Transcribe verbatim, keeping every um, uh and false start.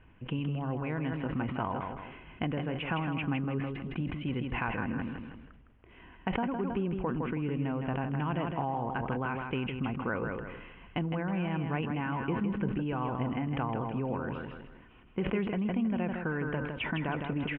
gain more awareness of myself, and as I challenge my most deep-seated patterns. I thought it would be important for you to know that I'm not at all at the last stage of my growth, and where I am right now isn't the be-all and end-all of yours. If there's anything that I've heard that's turned out to be